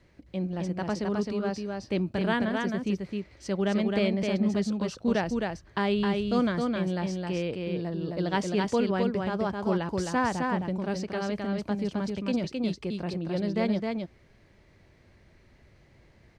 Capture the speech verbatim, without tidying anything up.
en las en etapas, las etapas evolutivas, evolutivas tempranas, tempranas, es decir, es decir seguramente, seguramente en esas nubes oscuras, oscuras hay, hay zonas, zonas en las, en las que, que el, el, el gas y el polvo ha empezado a colapsar, a concentrarse cada vez en espacios más pequeños y que tras millones de años